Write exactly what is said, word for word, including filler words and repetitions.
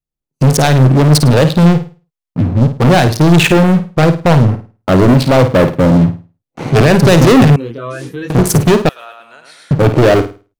Ich muss sagen, mit ihr musst du rechnen. Mhm. Und ja, ich sehe dich schon weit kommen. Also nicht weit, weit kommen. Wir werden es gleich sehen. Ich will jetzt nicht zu viel verraten, ne? Okay, alles.